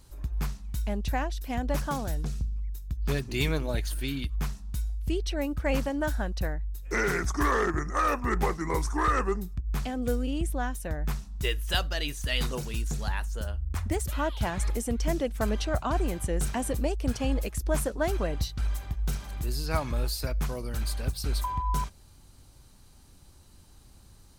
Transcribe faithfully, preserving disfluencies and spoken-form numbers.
And Trash Panda Colin. That demon likes feet. Featuring Craven the Hunter. Hey, it's Craven! Everybody loves Craven! And Louise Lasser. Did somebody say Louise Lasser? This podcast is intended for mature audiences as it may contain explicit language. This is how most stepbrother and stepsister